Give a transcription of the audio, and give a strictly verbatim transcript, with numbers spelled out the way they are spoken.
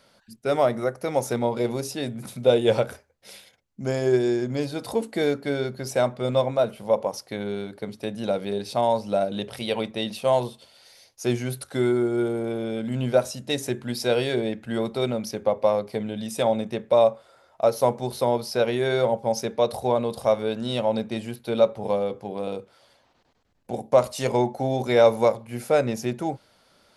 Justement, exactement, c'est mon rêve aussi d'ailleurs. Mais, mais je trouve que, que, que c'est un peu normal, tu vois, parce que, comme je t'ai dit, la vie, elle change, la- les priorités, ils changent. C'est juste que l'université, c'est plus sérieux et plus autonome. C'est pas, pas comme le lycée, on n'était pas à cent pour cent au sérieux, on pensait pas trop à notre avenir, on était juste là pour, euh, pour, euh, pour partir au cours et avoir du fun et c'est tout.